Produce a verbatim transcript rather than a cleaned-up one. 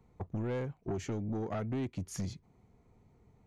Àkúrẹ́, Òṣogbo, Adó-Èkìtì.